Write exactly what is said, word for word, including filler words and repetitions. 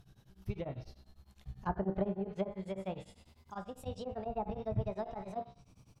Fidelis. Artigo três mil duzentos e dezesseis. Aos vinte e seis dias do mês de abril de dois mil e dezoito, às dezoito